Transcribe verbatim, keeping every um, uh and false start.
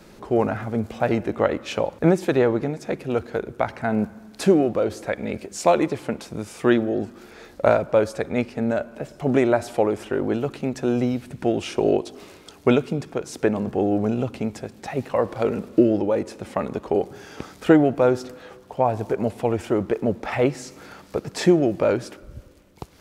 corner having played the great shot. In this video, we're going to take a look at the backhand two-wall Bose technique. It's slightly different to the three-wall uh, Bose technique in that there's probably less follow-through. We're looking to leave the ball short. We're looking to put spin on the ball. We're looking to take our opponent all the way to the front of the court. Three-wall Bose requires a bit more follow-through, a bit more pace, but the two-wall Bose